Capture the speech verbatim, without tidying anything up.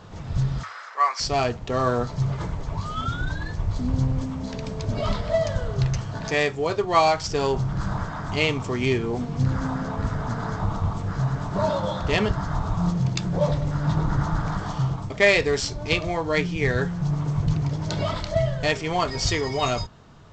Wrong side, durr. Okay, avoid the rocks, they'll aim for you. Damn it. Okay, there's eight more right here. And if you want the secret one-up,